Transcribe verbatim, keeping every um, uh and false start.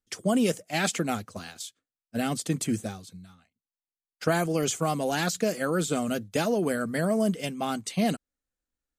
twentieth astronaut class, announced in two thousand nine. Travelers from Alaska, Arizona, Delaware, Maryland, and Montana